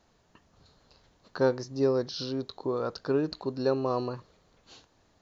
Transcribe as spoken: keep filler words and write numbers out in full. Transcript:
как сделать жидкую открытку для мамы